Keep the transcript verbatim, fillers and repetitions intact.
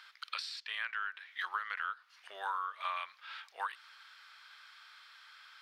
a standard urimeter or um, or